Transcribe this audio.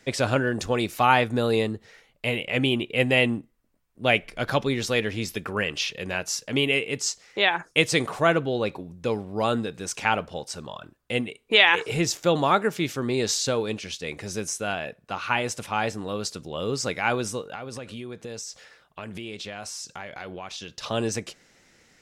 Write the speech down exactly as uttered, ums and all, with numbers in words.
makes one hundred twenty-five million dollars. And I mean, and then like a couple years later, he's the Grinch. And that's, I mean, it, it's, yeah, it's incredible. Like the run that this catapults him on. And yeah, his filmography for me is so interesting because it's the, the highest of highs and lowest of lows. Like I was, I was like you with this on V H S. I, I watched it a ton as a kid.